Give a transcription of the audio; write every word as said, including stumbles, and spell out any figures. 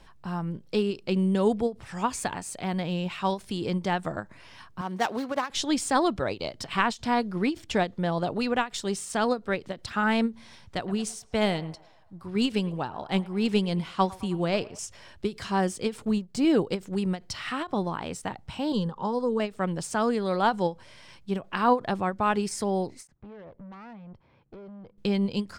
um, a, a noble process and a healthy endeavor, um, that we would actually celebrate it. Hashtag grief treadmill, that we would actually celebrate the time that we spend grieving well and grieving in healthy ways. Because if we do, if we metabolize that pain all the way from the cellular level, you know, out of our body, soul, spirit, mind, in in